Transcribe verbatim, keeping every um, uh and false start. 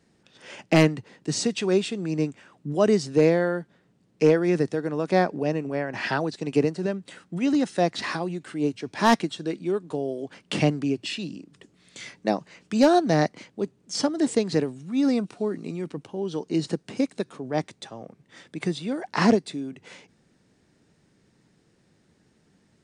And the situation, meaning what is their area that they're going to look at, when and where and how it's going to get into them, really affects how you create your package so that your goal can be achieved. Now, beyond that, what some of the things that are really important in your proposal is to pick the correct tone, because your attitude